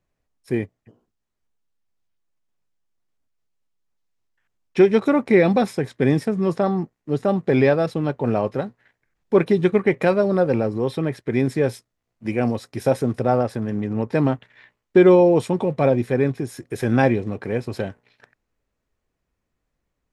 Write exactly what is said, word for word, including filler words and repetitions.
Sí. Yo, yo creo que ambas experiencias no están, no están peleadas una con la otra, porque yo creo que cada una de las dos son experiencias, digamos, quizás centradas en el mismo tema, pero son como para diferentes escenarios, ¿no crees? O sea,